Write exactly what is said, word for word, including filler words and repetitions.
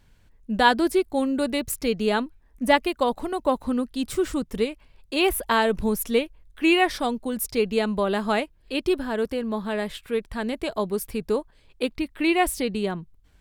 Dadoji Konddev stadium, যাকে কখনও কখনও কিছু সূত্রে এসআর ভোঁসলে ক্রীড়া সংকুল স্টেডিয়াম বলা হয়, এটি ভারতের মহারাষ্ট্রের থানেতে অবস্থিত একটি ক্রীড়া স্টেডিয়াম।